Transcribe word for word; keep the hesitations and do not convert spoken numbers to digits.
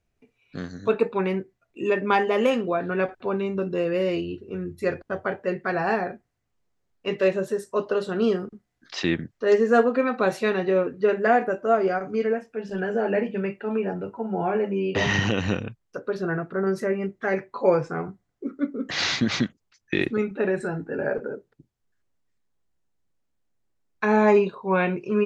Uh-huh. Porque ponen la, mal la lengua, no la ponen donde debe de ir, en cierta parte del paladar. Entonces haces otro sonido. Sí. Entonces es algo que me apasiona. Yo, yo la verdad todavía miro a las personas hablar y yo me quedo mirando cómo hablan y digo, esta persona no pronuncia bien tal cosa. Sí. Muy interesante, la verdad. Ay, Juan, y